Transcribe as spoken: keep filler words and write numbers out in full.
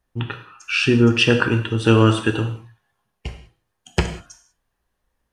She will check into the hospital.